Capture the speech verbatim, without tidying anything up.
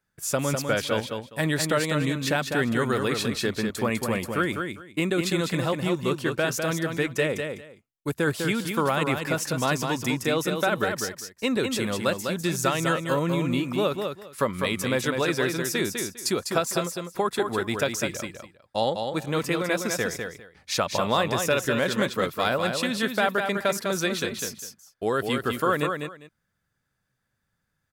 someone, someone special, special, and you're and starting, you're starting a new, new chapter, chapter in your relationship, relationship in twenty twenty-three, Indochino can help you look your best on your big day. day. With their, With their huge, huge variety of customizable, customizable details and fabrics, fabrics Indochino, Indochino lets you design your own unique look, look from made-to-measure blazers and suits to a custom, portrait-worthy tuxedo, tuxedo, all with no tailor necessary. Shop online to set up your measurement profile and choose your fabric and customizations. Or if you prefer an